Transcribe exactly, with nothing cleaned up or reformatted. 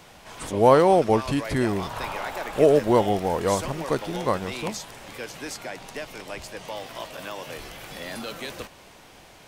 좋아요. 멀티 히트. 어, 어 뭐야 뭐야 뭐야. 야 삼 루까지 뛰는 거 아니었어?